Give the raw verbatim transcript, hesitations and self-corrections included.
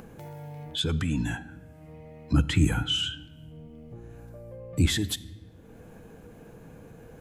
Sabine, Matthias. Ich sitze